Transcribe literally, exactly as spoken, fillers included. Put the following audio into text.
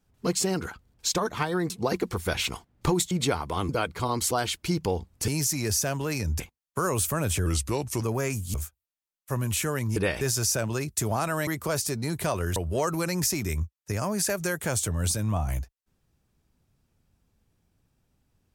Like Sandra. Start hiring like a professional. Post your job on dot com slash people. Easy assembly and Burrow's furniture is built for the way you've. From ensuring today disassembly to honoring requested new colors, award-winning seating, they always have their customers in mind.